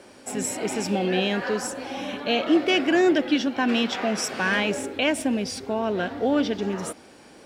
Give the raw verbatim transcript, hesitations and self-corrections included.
Esses, esses momentos, é, integrando aqui juntamente com os pais. Essa é uma escola hoje administrada